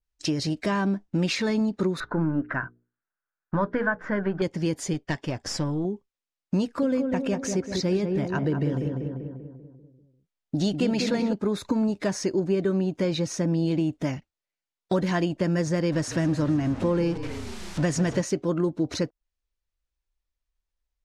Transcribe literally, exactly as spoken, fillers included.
ti říkám myšlení průzkumníka. Motivace vidět věci tak, jak jsou, nikoli tak, jak si přejete, aby byly. Díky myšlení průzkumníka si uvědomíte, že se mýlíte. Odhalíte mezery ve svém zorném poli, vezmete si pod lupu před